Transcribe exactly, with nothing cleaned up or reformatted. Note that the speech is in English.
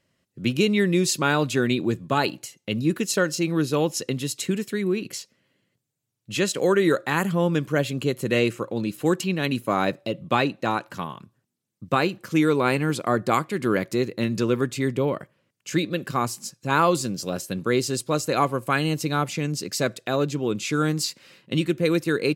Begin your new smile journey with Byte, and you could start seeing results in just two to three weeks. Just order your at-home impression kit today for only fourteen ninety-five at byte dot com. Byte clear liners are doctor-directed and delivered to your door. Treatment costs thousands less than braces, plus they offer financing options, accept eligible insurance, and you could pay with your